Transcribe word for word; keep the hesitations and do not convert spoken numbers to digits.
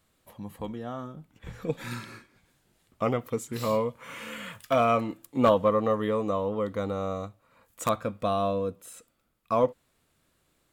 homophobia. On a pussy hole. Um, no, but on a real note, we're gonna talk about our